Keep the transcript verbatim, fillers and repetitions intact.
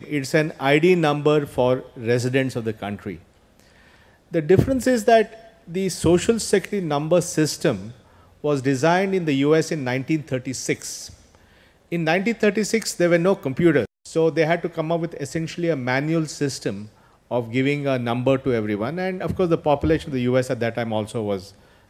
It's an I D number for residents of the country. The difference is that the Social Security number system was designed in the U S in nineteen thirty-six. In nineteen thirty-six, there were no computers, so they had to come up with essentially a manual system of giving a number to everyone. And of course, the population of the U S at that time also was